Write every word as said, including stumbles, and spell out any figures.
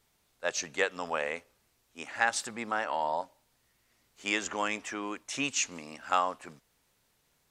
that should get in the way. He has to be my all. He is going to teach me how to